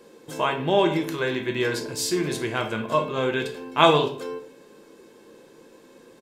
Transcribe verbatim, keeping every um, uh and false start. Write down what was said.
Find more ukulele videos as soon as we have them uploaded. I will